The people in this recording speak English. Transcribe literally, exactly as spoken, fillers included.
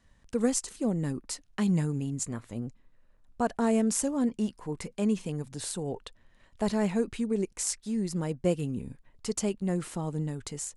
The rest of your note I know means nothing, but I am so unequal to anything of the sort that I hope you will excuse my begging you to take no farther notice.